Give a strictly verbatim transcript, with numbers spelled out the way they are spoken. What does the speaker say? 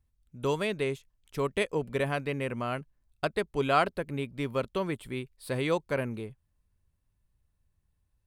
ਦੋਵੇਂ ਦੇਸ਼ ਛੋਟੇ ਉਪਗ੍ਰਹਿਾਂ ਦੇ ਨਿਰਮਾਣ ਅਤੇ ਪੁਲਾੜ ਤਕਨੀਕ ਦੀ ਵਰਤੋਂ ਵਿੱਚ ਵੀ ਸਹਿਯੋਗ ਕਰਨਗੇ।